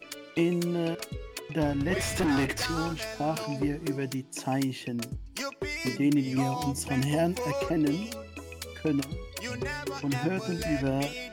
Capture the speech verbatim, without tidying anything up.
In der letzten Lektion sprachen wir über die Zeichen, mit denen wir unseren Herrn erkennen können, und hörten über